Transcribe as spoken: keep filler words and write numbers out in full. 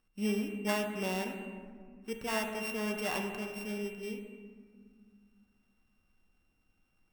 You, white man, replied the soldier unconcernedly.